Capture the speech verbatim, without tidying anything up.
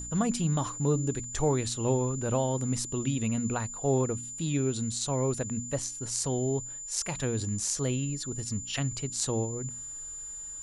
the mighty Mahmud, the victorious lord, that all the misbelieving and black horde of fears and sorrows that infest the soul scatters and slays with his enchanted sword.